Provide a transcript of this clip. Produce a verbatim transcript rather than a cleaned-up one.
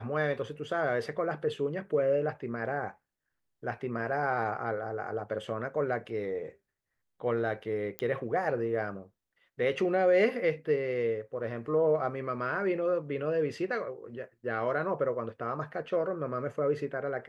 mueve. Entonces, tú sabes, a veces con las pezuñas puede lastimar a, lastimar a, a la, a la- a la persona con la que, con la que quiere jugar, digamos. De hecho, una vez, este, por ejemplo, a mi mamá vino, vino de visita, ya, ya ahora no, pero cuando estaba más cachorro, mi mamá me fue a visitar a la